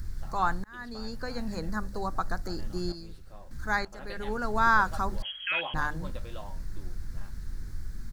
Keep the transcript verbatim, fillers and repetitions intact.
ก่อนหน้านี้ก็ยังเห็นทำตัวปกติดีใครจะไปรู้แล้วว่าเขานั้น